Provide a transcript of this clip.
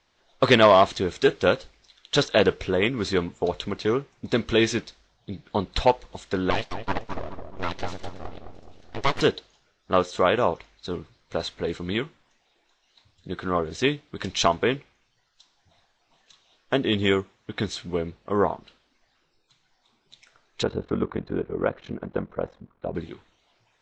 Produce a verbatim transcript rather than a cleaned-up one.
Okay, now after you've did that, just add a plane with your water material and then place it in, on top of the leg. That's it. Now let's try it out. So press play from here. You can already see we can jump in, and in here we can swim around. Just have to look into the direction and then press W.